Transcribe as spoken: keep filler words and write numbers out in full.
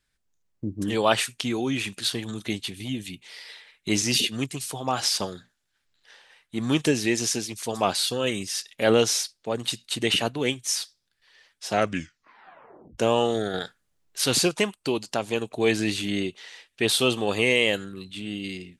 Uhum. Eu acho que hoje, principalmente no mundo que a gente vive, existe muita informação. E muitas vezes essas informações, elas podem te, te deixar doentes, sabe? Então, se você o tempo todo tá vendo coisas de pessoas morrendo, de